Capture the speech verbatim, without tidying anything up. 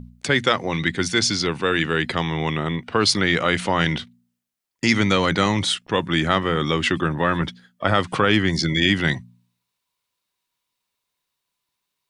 take that one, because this is a very, very common one. And personally, I find, even though I don't probably have a low sugar environment, I have cravings in the evening.